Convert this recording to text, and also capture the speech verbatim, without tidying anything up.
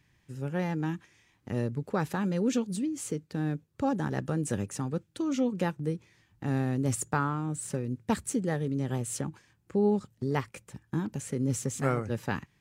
Vraiment euh, beaucoup à faire. Mais aujourd'hui, c'est un pas dans la bonne direction. On va toujours garder un espace, une partie de la rémunération pour l'acte, hein, parce que c'est nécessaire ah ouais. de le faire.